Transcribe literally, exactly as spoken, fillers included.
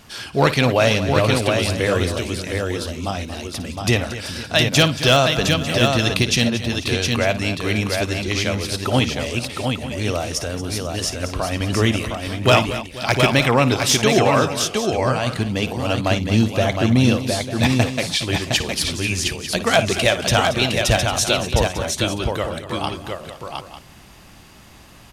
Working away and noticed it was very it was very late night to make dinner. I jumped up and jumped into the kitchen to the kitchen, grabbed the ingredients for the dish I was going to make, and realized I was missing a prime ingredient. Well, I could make a run to the store, store. I could make one of my new factor meals. Actually, the choice was easy. I grabbed a cavatappi and Italian style pork ragu with garlic broth.